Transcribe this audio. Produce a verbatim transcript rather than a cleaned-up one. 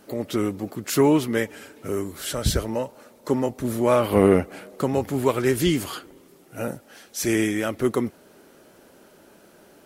compte beaucoup de choses, mais euh, sincèrement, comment pouvoir, euh, comment pouvoir les vivre, hein ? C'est un peu comme